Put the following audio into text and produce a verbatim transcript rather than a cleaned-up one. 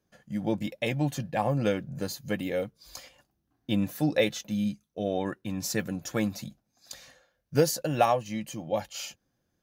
you will be able to download this video in full H D or in seven twenty. This allows you to watch